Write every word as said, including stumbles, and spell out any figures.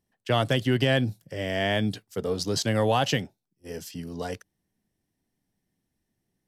John, thank you again. And for those listening or watching, if you like